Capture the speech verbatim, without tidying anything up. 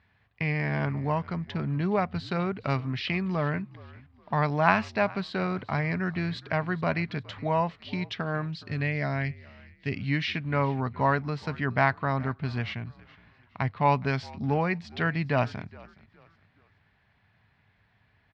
and welcome to a new episode of Machine Learn. Our last episode, I introduced everybody to twelve key terms in A I that you should know regardless of your background or position. I called this Lloyd's Dirty Dozen.